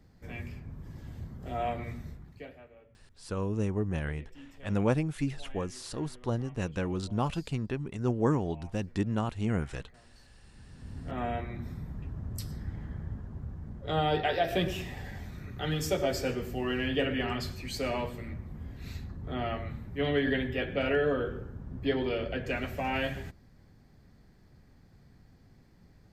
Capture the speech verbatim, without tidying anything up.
I think. Um, gotta have a so they were married, and the wedding feast was so splendid that there was not a kingdom in the world that did not hear of it. Um, uh, I, I think, I mean, stuff I said before, you know, you gotta be honest with yourself, and um, the only way you're gonna get better or be able to identify